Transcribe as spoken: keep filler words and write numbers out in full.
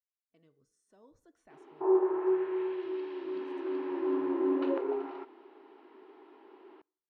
And it was so successful.